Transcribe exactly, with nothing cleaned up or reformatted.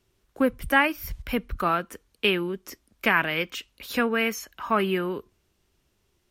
Gwibdaith, pibgod, uwd, garej, llywys, hoyw,